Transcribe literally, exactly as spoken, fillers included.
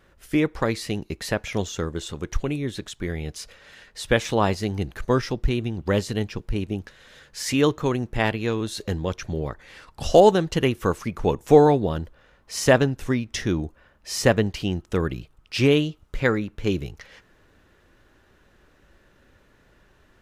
Fair pricing, exceptional service, over twenty years experience, specializing in commercial paving, residential paving, seal coating patios, and much more. Call them today for a free quote, four oh one, seven three two, one seven three oh. J. Perry Paving.